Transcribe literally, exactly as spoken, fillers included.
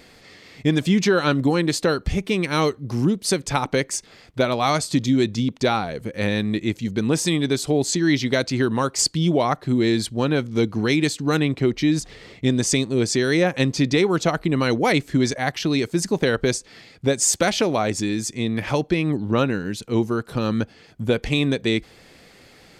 In the future, I'm going to start picking out groups of topics that allow us to do a deep dive. And if you've been listening to this whole series, you got to hear Mark Spiewak, who is one of the greatest running coaches in the Saint Louis area. And today we're talking to my wife, who is actually a physical therapist that specializes in helping runners overcome the pain that they